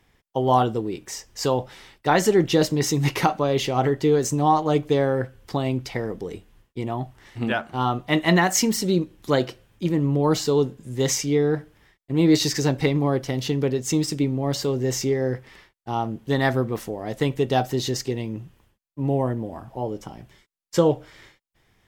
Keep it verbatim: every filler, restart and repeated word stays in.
a lot of the weeks. So guys that are just missing the cut by a shot or two, it's not like they're playing terribly, you know? Yeah. Um, and, and that seems to be like even more so this year. And maybe it's just because I'm paying more attention, but it seems to be more so this year um, than ever before. I think the depth is just getting more and more all the time. So